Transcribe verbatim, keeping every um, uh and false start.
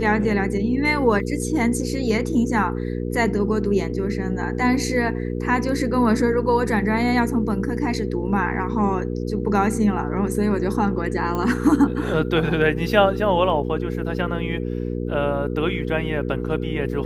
了解了解，因为我之前其实也挺想在德国读研究生的，但是他就是跟我说，如果我转专业要从本科开始读嘛，然后就不高兴了，然后所以我就换国家了。呃，对对对，你像像我老婆就是她相当于，呃，德语专业本科毕业之后。